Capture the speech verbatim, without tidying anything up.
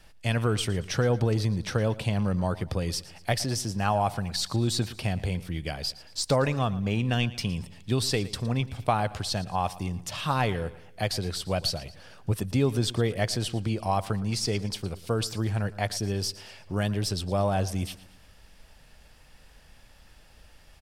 anniversary of trailblazing the trail camera marketplace, Exodus is now offering an exclusive campaign for you guys. Starting on May nineteenth, you'll save twenty-five percent off the entire Exodus website. With a deal this great, Exodus will be offering these savings for the first three hundred Exodus renders, as well as the